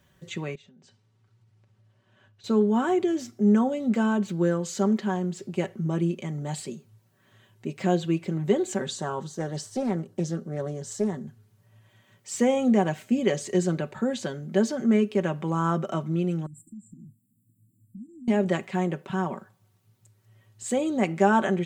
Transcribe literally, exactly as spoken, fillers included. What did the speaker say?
situations. So why does knowing God's will sometimes get muddy and messy? Because we convince ourselves that a sin isn't really a sin. Saying that a fetus isn't a person doesn't make it a blob of meaningless tissue. We have that kind of power. Saying that God understands